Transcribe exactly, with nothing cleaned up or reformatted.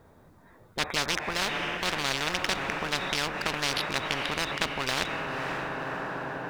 La clavícula forma l'única articulació que uneix la cintura escapular